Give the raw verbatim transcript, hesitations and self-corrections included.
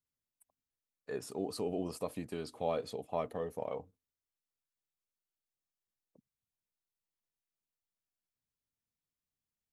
it's all sort of all the stuff you do is quite sort of high profile.